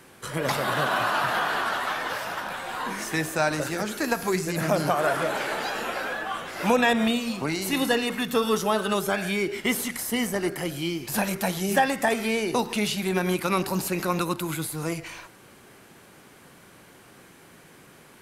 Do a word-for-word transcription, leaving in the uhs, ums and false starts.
C'est ça, allez-y, rajoutez de la poésie, Mimi. Mon ami, oui. Si vous alliez plutôt rejoindre nos alliés, et succès à les tailler. À les tailler À les tailler. Ok, j'y vais, mamie, quand dans trente-cinq ans de retour je serai